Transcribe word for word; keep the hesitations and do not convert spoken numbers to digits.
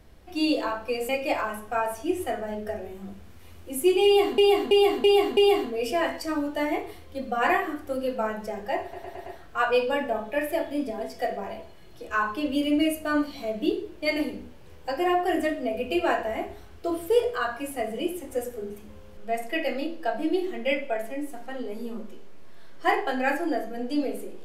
कि आप कैसे के आसपास ही सरवाइव कर रहे हो। इसीलिए ये हमेशा अच्छा होता है कि बारह हफ्तों के बाद जाकर आप एक बार डॉक्टर से अपनी जांच करवा लें कि आपके वीर्य में स्पर्म है भी या नहीं। अगर आपका रिजल्ट नेगेटिव आता है तो फिर आपकी सर्जरी सक्सेसफुल थी। वेस्क्टेक्टमी कभी भी हंड्रेड परसेंट सफल नहीं होती। हर पंद्रह सौ नसबंदी में से